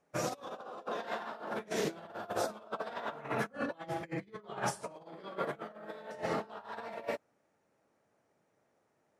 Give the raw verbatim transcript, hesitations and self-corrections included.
Maybe your last